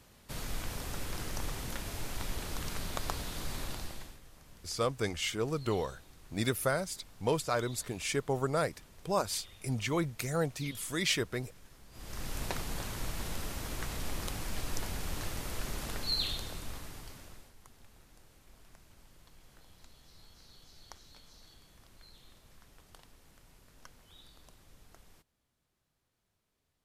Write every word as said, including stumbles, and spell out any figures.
Something she'll adore. Need it fast? Most items can ship overnight. Plus, enjoy guaranteed free shipping.